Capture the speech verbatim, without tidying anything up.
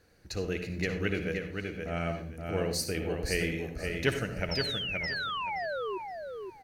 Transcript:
until they can get rid of it, get rid of it, um, or else they will pay a different penalty. Different penalty.